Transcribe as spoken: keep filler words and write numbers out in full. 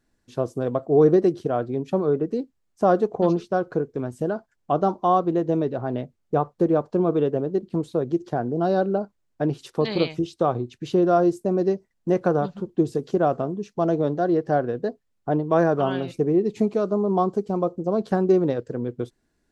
aslında. Bak o eve de kiracı girmiş ama öyle değil. Sadece Hı hı. kornişler kırıktı mesela. Adam A bile demedi, hani yaptır yaptırma bile demedi. Dedi ki Mustafa git kendin ayarla. Hani hiç fatura İyi. fiş dahi hiçbir şey dahi istemedi. Ne Hı kadar hı. tuttuysa kiradan düş bana gönder yeter dedi. Hani bayağı bir Ay. anlaşılabilirdi. Çünkü adamın mantıken baktığın zaman kendi evine yatırım yapıyorsun.